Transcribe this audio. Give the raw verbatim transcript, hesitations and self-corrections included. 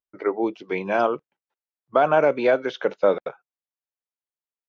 rebuig veïnal va anar aviat descartada.